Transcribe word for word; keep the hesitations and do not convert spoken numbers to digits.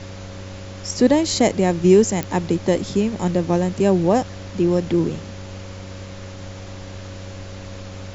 Students shared their views and updated him on the volunteer work they were doing.